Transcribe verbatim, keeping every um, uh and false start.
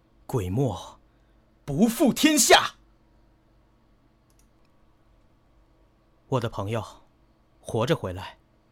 鬼墨不负天下。我的朋友活着回来，